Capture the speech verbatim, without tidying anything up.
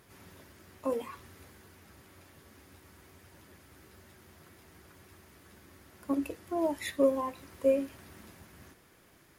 Hola. ¿Con qué puedo ayudarte?